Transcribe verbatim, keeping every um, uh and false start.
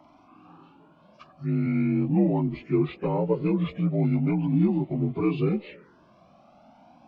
E no ônibus que eu estava, eu distribuí o meu livro como um presente.